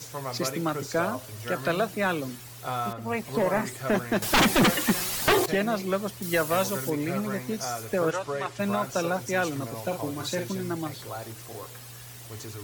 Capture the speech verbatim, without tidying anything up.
συστηματικά και από τα λάθη άλλων. Και ένας λόγος που διαβάζω πολύ είναι γιατί έτσι θεωρώ ότι μαθαίνω από τα λάθη άλλων, από αυτά που μας έχουν να μάθουν.